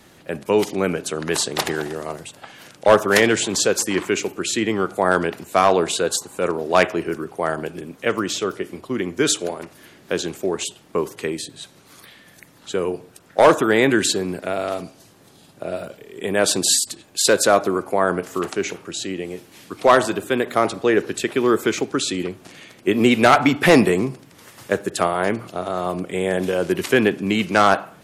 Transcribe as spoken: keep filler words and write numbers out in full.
And both limits are missing here, Your Honors. Arthur Anderson sets the official proceeding requirement, and Fowler sets the federal likelihood requirement, and every circuit, including this one, has enforced both cases. So Arthur Anderson, uh, uh, in essence, sets out the requirement for official proceeding. It requires the defendant contemplate a particular official proceeding. It need not be pending at the time, um, and uh, the defendant need not